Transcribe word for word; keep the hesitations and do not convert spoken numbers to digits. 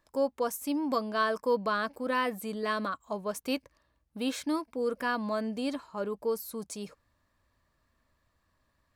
भारतको पश्चिम बङ्गालको बाँकुरा जिल्लामा अवस्थित विष्णुपुरका मन्दिरहरूको सूची